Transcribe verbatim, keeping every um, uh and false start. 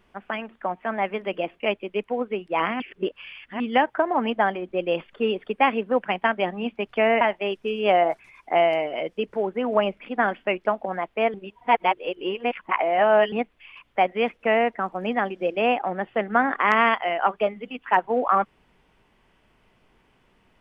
qui concerne la ville de Gaspé a été déposé hier. Et là, comme on est dans les délais, ce qui est, ce qui est arrivé au printemps dernier, c'est que avait été euh, euh, déposé ou inscrit dans le feuilleton qu'on appelle c'est-à-dire que quand on est dans les délais, on a seulement à euh, organiser les travaux en